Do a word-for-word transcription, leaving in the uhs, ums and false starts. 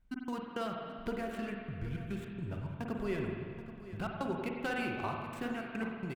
వద్ద కొత్తగా cylinder bill చూసి నమ్మకపోయాను. దాంతో ఒకేసారి ఆఫీసర్ని అప్పినట్టుంది.